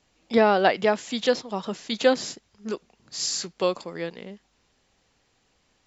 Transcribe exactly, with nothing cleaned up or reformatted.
Yeah, like their features !wah! her features look super Korean eh